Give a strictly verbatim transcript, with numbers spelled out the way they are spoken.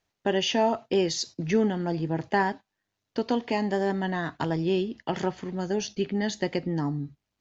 Per això és, junt amb la llibertat, tot el que han de demanar a la llei els reformadors dignes d'aquest nom.